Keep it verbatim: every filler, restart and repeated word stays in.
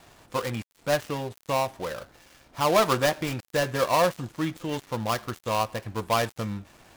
for any special software. However, that being said, there are some free tools from Microsoft that can provide some